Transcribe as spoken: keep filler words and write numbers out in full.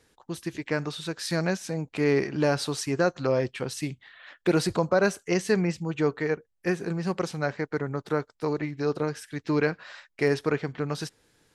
justificando sus acciones en que la sociedad lo ha hecho así. Pero si comparas ese mismo Joker, es el mismo personaje, pero en otro actor y de otra escritura, que es, por ejemplo, no sé